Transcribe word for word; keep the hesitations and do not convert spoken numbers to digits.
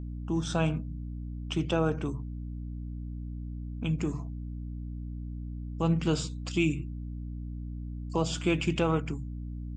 two sine theta by two into one plus three cos square theta by two